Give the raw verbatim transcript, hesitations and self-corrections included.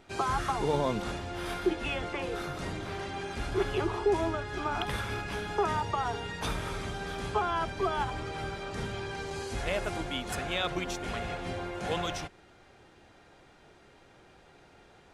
Папа, Вон. где ты? Мне холодно. Папа! Папа! Этот убийца необычный маньяк. Он очень...